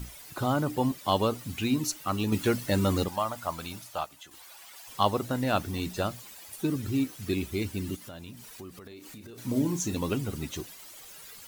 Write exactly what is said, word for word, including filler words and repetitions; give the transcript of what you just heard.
ഖാനൊപ്പം അവർ dreams unlimited എന്ന നിർമ്മാണ കമ്പനിയും സ്ഥാപിച്ചു. അവർ തന്നെ അഭിനയിച്ച ഫിർ ഭി ദിൽ ഹേ ഹിന്ദുസ്ഥാനി ഉൾപ്പെടെ ഇത് മൂന്ന് സിനിമകൾ നിർമ്മിച്ചു.